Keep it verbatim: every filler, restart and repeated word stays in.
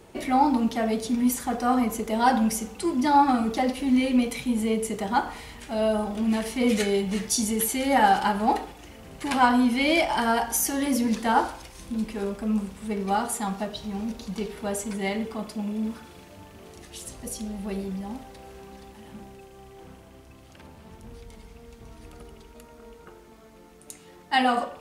Plans, donc avec Illustrator, et cetera. Donc c'est tout bien calculé, maîtrisé, et cetera. Euh, on a fait des, des petits essais à, avant pour arriver à ce résultat. Donc euh, comme vous pouvez le voir, c'est un papillon qui déploie ses ailes quand on l'ouvre. Je ne sais pas si vous voyez bien. Voilà. Alors,